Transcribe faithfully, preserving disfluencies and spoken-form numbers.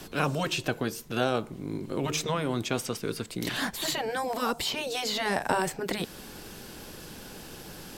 рабочий такой, да, ручной, он часто остается в тени. Слушай, ну вообще есть же, смотри,